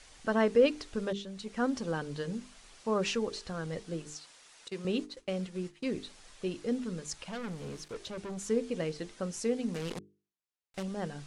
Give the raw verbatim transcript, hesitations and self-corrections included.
but I begged permission to come to London, for a short time at least, to meet and refute the infamous calumnies which had been circulated concerning me in a manner.